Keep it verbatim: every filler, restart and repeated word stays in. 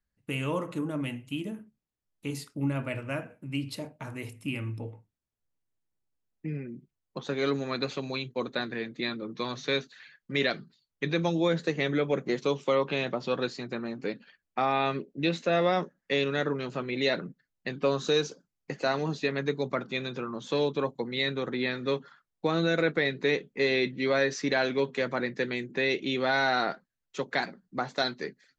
Peor que una mentira es una verdad dicha a destiempo. Mm, O sea que los momentos son muy importantes, entiendo. Entonces, mira, yo te pongo este ejemplo porque esto fue lo que me pasó recientemente. Am, yo estaba en una reunión familiar, entonces estábamos sencillamente compartiendo entre nosotros, comiendo, riendo, cuando de repente eh, yo iba a decir algo que aparentemente iba a chocar bastante.